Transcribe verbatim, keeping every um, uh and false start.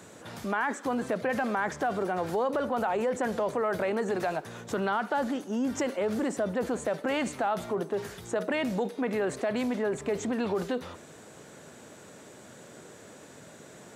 மேக்ஸ்க்கு வந்து செப்பரேட்டாக maths staff இருக்காங்க. வேர்பலுக்கு வந்து ஐஎல்ஸ் அண்ட் டோஃபலோட ட்ரைனர்ஸ் இருக்காங்க. So நாட்டாக்கு each and every சப்ஜெக்ட்ஸும் separate staffs கொடுத்து separate book material, study material, sketch material கொடுத்து